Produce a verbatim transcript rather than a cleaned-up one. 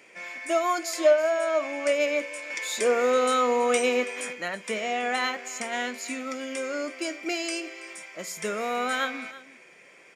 Don't show it, show it. Now there are times you look at me as though I'm